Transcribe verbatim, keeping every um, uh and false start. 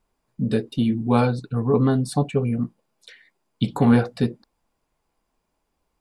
that he was a Roman centurion. He converted